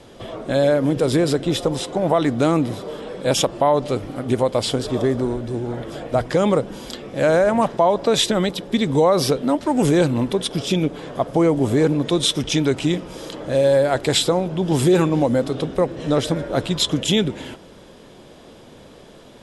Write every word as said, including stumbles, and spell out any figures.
É, muitas vezes aqui estamos convalidando essa pauta de votações que veio do, do, da Câmara. É uma pauta extremamente perigosa, não para o governo, não estou discutindo apoio ao governo, não estou discutindo aqui é, a questão do governo no momento. Eu tô, nós estamos aqui discutindo